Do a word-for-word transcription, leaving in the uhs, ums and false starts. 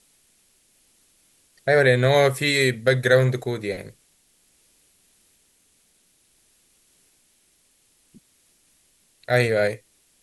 ايوه، لان هو في باك جراوند كود يعني. ايوه ايوه.